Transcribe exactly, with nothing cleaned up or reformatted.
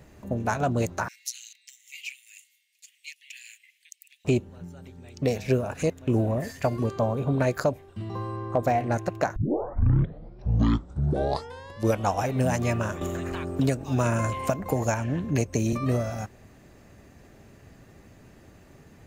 cũng đã là mười tám giờ kịp để rửa hết lúa trong buổi tối hôm nay không? Có vẻ là tất cả vừa đói nữa anh em ạ. Nhưng mà vẫn cố gắng để tí nữa